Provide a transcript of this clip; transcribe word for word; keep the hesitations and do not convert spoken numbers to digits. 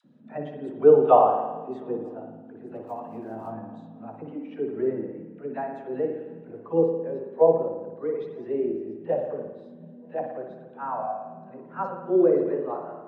Pensioners will die this winter because they can't heat their homes. And I think it should really bring that into relief. But of course, there's a problem. The British disease is deference, deference to power. And it hasn't always been like that.